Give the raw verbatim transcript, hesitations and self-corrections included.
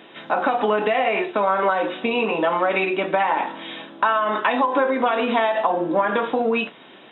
a couple of days, so I'm like fiending. I'm ready to get back. Um, I hope everybody had a wonderful week.